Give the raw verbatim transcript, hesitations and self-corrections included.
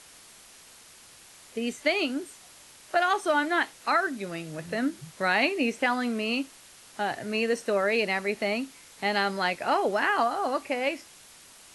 these things, but also I'm not arguing with him, right? He's telling me, uh, me the story and everything, and I'm like, oh, wow, oh, okay.